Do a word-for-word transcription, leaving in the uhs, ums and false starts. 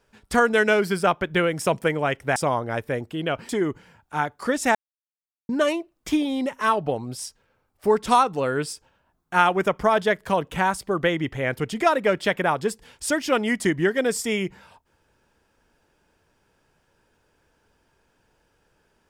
turn their noses up at doing something like that song, I think. You know, too, uh, Chris had nineteen albums for toddlers uh, with a project called Casper Baby Pants, which you got to go check it out. Just search it on YouTube. You're going to see